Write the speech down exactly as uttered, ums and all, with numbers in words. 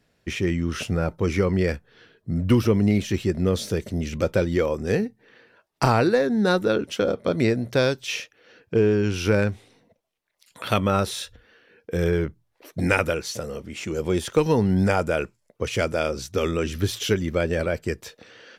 się już na poziomie dużo mniejszych jednostek niż bataliony, ale nadal trzeba pamiętać, że Hamas nadal stanowi siłę wojskową, nadal posiada zdolność wystrzeliwania rakiet